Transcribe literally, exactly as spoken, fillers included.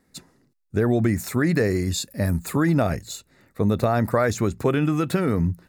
There will be three days and three nights from the time Christ was put into the tomb